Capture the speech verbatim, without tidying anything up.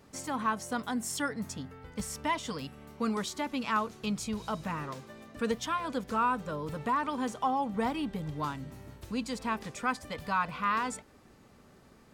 still have some uncertainty, especially when we're stepping out into a battle. For the child of God, though, the battle has already been won. We just have to trust that God has